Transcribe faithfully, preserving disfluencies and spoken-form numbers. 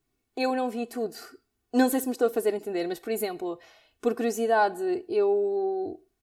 eu não vi tudo. Não sei se me estou a fazer entender, mas, por exemplo, por curiosidade, eu